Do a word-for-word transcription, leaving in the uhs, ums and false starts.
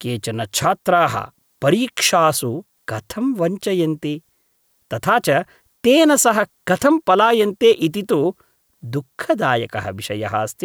केचन छात्राः परीक्षासु कथं वञ्चयन्ति, तथा च तेन सह कथं पलायन्ते इति तु दुःखदायकः विषयः अस्ति।